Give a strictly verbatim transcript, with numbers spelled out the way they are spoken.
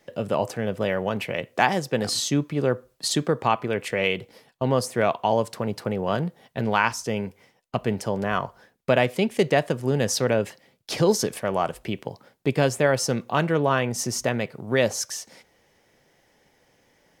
of the alternative layer one trade. That has been a super, super popular trade almost throughout all of twenty twenty-one and lasting up until now. But I think the death of Luna sort of kills it for a lot of people because there are some underlying systemic risks.